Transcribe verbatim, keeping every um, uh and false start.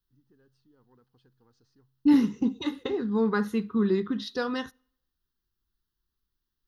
méditer là-dessus avant la prochaine conversation. Bon, bah c'est cool. Écoute, je te remercie.